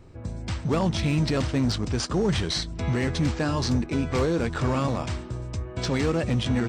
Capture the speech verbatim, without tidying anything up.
Well, change up things with this gorgeous, rare two thousand eight Toyota Corolla. Toyota engineer